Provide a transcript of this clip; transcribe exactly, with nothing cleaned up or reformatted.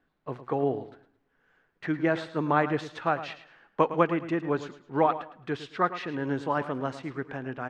of gold. To, yes, the Midas touch, but what it did was wrought destruction in his life unless he repented. I